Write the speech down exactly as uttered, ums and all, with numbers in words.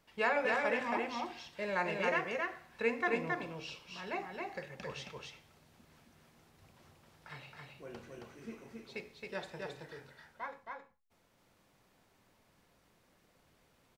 Ya lo dejaremos en la nevera treinta minutos, ¿vale? ¿Vale? Que repose. repose. Vale, vale. Bueno, bueno, fijo, fijo. Sí, sí, ya está, ya está. Vale, vale.